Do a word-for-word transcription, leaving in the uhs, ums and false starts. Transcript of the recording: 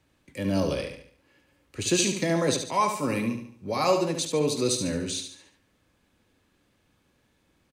in L A. Precision Camera is offering Wild and Exposed listeners